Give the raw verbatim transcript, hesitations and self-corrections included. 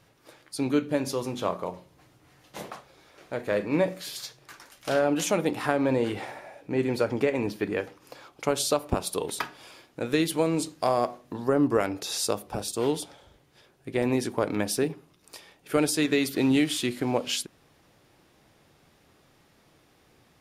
some good pencils and charcoal. Okay, next, uh, I'm just trying to think how many mediums I can get in this video. I'll try soft pastels. Now these ones are Rembrandt soft pastels. Again, these are quite messy. If you want to see these in use, you can watch